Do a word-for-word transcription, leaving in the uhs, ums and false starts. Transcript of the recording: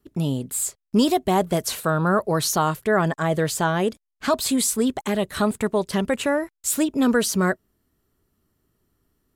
needs. Need a bed that's firmer or softer on either side? Helps you sleep at a comfortable temperature? Sleep Number Smart